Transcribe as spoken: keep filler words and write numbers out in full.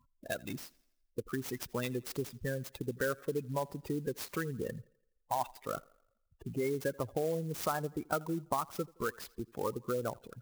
At least, the priest explained its disappearance to the barefooted multitude that streamed in, awestruck, to gaze at the hole in the side of the ugly box of bricks before the great altar.